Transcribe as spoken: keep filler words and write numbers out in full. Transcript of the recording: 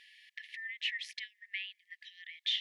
The furniture still remained in the cottage.